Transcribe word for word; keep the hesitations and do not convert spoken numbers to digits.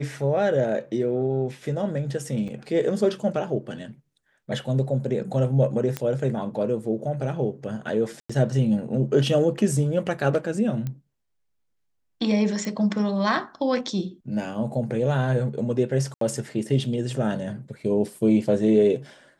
E fora, eu finalmente, assim, porque eu não sou de comprar roupa, né? Mas quando eu comprei, quando eu mo- morei fora, eu falei, não, agora eu vou comprar roupa. Aí eu fiz, sabe assim, um- eu tinha um lookzinho pra cada ocasião. E aí você comprou lá ou aqui? Não, eu comprei lá, eu, eu mudei pra Escócia, eu fiquei seis meses lá, né? Porque eu fui fazer.